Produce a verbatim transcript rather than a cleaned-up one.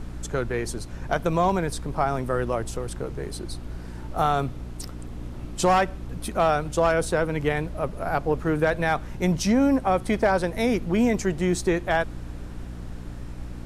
code bases. At the moment, it's compiling very large source code bases. Um, July, uh, July oh seven, again, uh, Apple approved that. Now, in June of two thousand eight, we introduced it at